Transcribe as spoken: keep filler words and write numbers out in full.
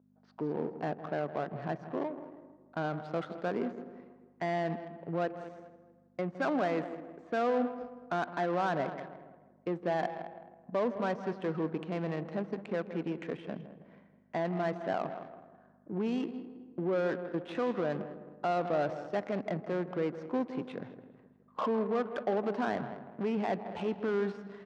school at Clara Barton High School, um, social studies. And what's in some ways so uh, ironic is that both my sister, who became an intensive care pediatrician, and myself, we were the children of a second and third grade school teacher who worked all the time. We had papers